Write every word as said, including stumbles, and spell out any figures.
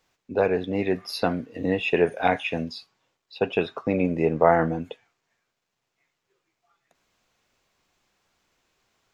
That is needed some initiative actions, such as cleaning the environment.